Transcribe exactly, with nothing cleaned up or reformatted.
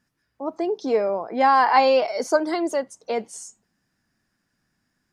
Well, thank you. Yeah, I sometimes it's it's